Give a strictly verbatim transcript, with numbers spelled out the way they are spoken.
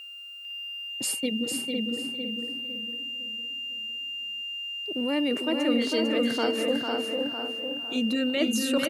C'est beau, c'est beau, c'est beau, c'est beau. Ouais, mais pourquoi tu es obligé de mettre à fond et de mettre sur